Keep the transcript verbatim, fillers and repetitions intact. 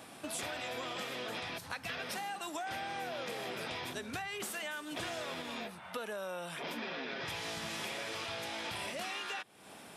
twenty-one, I gotta tell the world, they may say I'm dumb, but uh